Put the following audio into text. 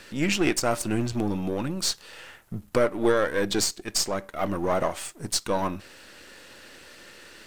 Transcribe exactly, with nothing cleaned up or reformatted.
Usually it's afternoons more than mornings, but where it just, it's like I'm a write-off. It's gone.